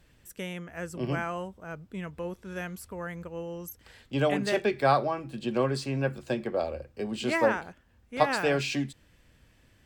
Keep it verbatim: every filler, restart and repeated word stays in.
game as mm-hmm. well. Uh, you know, both of them scoring goals. You know, and when that, Tippett got one, did you notice he didn't have to think about it? It was just yeah, like, puck's yeah. there, shoots.